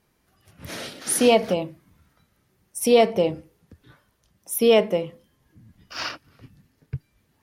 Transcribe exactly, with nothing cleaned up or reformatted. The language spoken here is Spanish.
Siete, siete, siete.